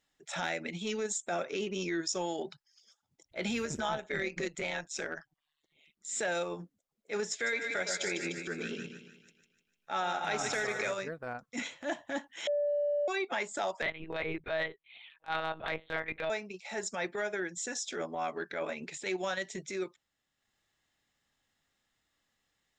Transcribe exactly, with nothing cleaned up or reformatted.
the time, and he was about eighty years old, and he was not a very good dancer. So it was very frustrating for me. Uh, I started going. I enjoyed myself anyway, but um, I started going because my brother and sister-in-law were going because they wanted to do a